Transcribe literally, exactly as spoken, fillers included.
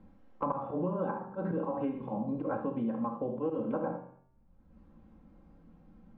เอามา cover อ่ะก็คือเอาเพลงของโยอาโซบีมา cover แล้วแบบ